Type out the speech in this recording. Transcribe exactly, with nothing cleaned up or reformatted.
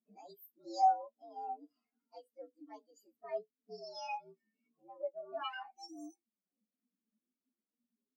and I steal, and I still do my dishes right, and, and I live a lot.